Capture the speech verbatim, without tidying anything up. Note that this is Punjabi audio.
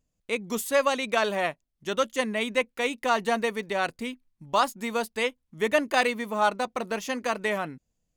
ਇਹ ਗੁੱਸੇ ਵਾਲੀ ਗੱਲ ਹੈ ਜਦੋਂ ਚੇਨਈ ਦੇ ਕਈ ਕਾਲਜਾਂ ਦੇ ਵਿਦਿਆਰਥੀ ਬੱਸ ਦਿਵਸ 'ਤੇ ਵਿਘਨਕਾਰੀ ਵਿਵਹਾਰ ਦਾ ਪ੍ਰਦਰਸ਼ਨ ਕਰਦੇ ਹਨ।